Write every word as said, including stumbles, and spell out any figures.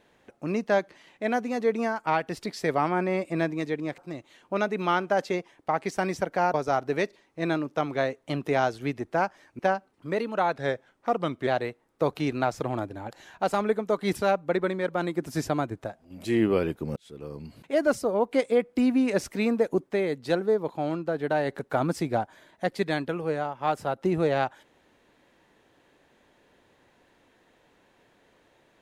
उन्नी तक इन्हां दियां जिहड़ियां आर्टिस्टिक सेवावां ने इन्हां दियां जिहड़ियां ने उन्हां दी मानता च पाकिस्तानी सरकार दो हज़ार दे विच इन्हां नूं तमगाए इम्तियाज़ भी दिता। मेरी मुराद है हरबंद प्यारे तौकीर नासर होना दे नाल। अस्सलाम वालेकुम तौकीर साहब, बड़ी बड़ी मेहरबानी कि तुसीं समा दिता जी। वालेकुम अस्सलाम। ये दसो कि ये टीवी स्क्रीन दे उत्ते जलवे विखाउण दा जिहड़ा एक काम सीगा एक्सीडेंटल होया, हादसाती होया,